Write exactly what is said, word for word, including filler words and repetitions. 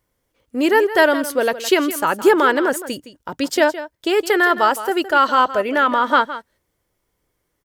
निरन्तरं स्वलक्ष्यं साध्यमानम् अस्ति, अपि च केचन वास्तविकाः परिणामाः